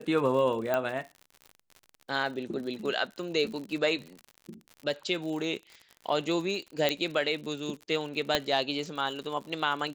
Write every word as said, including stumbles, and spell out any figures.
सत्यो भव हो गया मैं। हाँ बिल्कुल बिल्कुल। अब तुम देखो कि भाई बच्चे बूढ़े और जो भी घर के बड़े बुजुर्ग थे उनके पास जाके, जैसे मान लो तुम अपने मामा